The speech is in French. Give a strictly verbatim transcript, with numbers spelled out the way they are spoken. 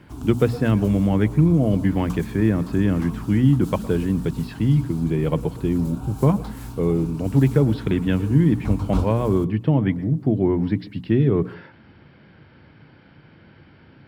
de passer un bon moment avec nous en buvant un café, un thé, un jus de fruits, de partager une pâtisserie que vous avez rapportée ou, ou pas. Euh, dans tous les cas, vous serez les bienvenus et puis on prendra euh, du temps avec vous pour euh, vous expliquer euh,